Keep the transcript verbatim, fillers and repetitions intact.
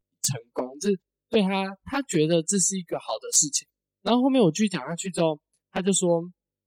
成功，这对他他觉得这是一个好的事情。然后后面我继续讲下去之后，他就说